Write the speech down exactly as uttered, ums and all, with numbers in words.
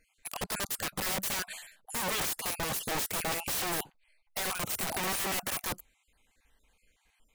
autorská práca uhorskej mostovskej menšiny. Európska únia preto